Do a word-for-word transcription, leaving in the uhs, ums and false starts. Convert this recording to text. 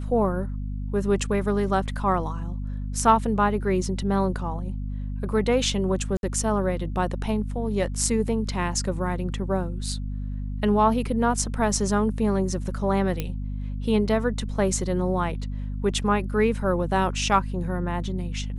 rapport with which Waverley left Carlisle softened by degrees into melancholy, a gradation which was accelerated by the painful yet soothing task of writing to Rose. And while he could not suppress his own feelings of the calamity, he endeavored to place it in a light which might grieve her without shocking her imagination.